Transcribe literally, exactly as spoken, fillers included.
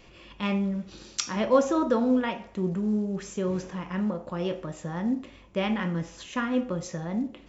And I also don't like to do sales type. I'm a quiet person, then I'm a shy person,